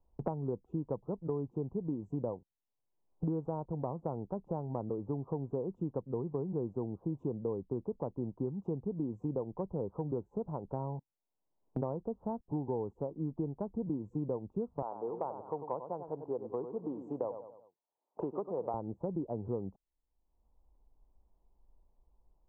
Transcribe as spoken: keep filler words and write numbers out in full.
tăng lượt truy cập gấp đôi trên thiết bị di động. Đưa ra thông báo rằng các trang mà nội dung không dễ truy cập đối với người dùng khi chuyển đổi từ kết quả tìm kiếm trên thiết bị di động có thể không được xếp hạng cao. Nói cách khác, Google sẽ ưu tiên các thiết bị di động trước và nếu bạn không có trang thân thiện với thiết bị di động, thì có thể bạn sẽ bị ảnh hưởng.